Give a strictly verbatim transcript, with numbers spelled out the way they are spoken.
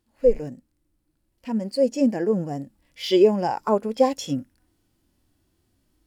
惠伦。他们最近的论文使用了澳洲家禽。